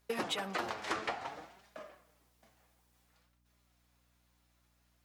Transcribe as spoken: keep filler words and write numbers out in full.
Jungle.